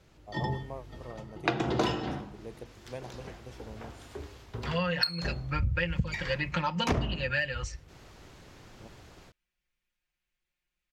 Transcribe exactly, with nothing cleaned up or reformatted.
اول مره النتيجه اقسم بالله كانت باينه حداشر حداشر ونص. اه يا عم كانت باينه في وقت غريب، كان عبد الله اللي جايبها لي اصلا.